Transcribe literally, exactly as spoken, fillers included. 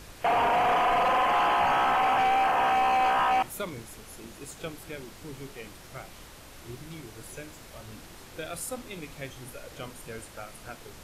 In some instances, this jump scare will cause your game to crash, leaving you with a sense of unease. There are some indications that a jump scare is about to happen.